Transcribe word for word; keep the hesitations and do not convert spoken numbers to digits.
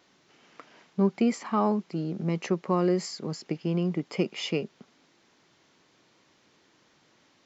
notice how the metropolis was beginning to take shape.